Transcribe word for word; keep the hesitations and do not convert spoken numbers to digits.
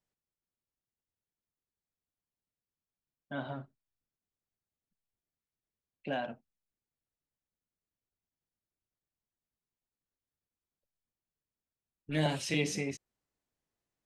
Ajá, claro. Ah, sí, sí.